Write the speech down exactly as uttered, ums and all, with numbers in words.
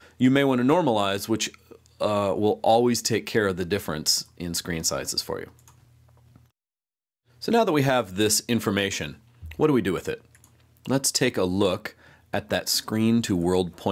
You may want to normalize, which uh, will always take care of the difference in screen sizes for you. So now that we have this information, what do we do with it? Let's take a look at that screen to world point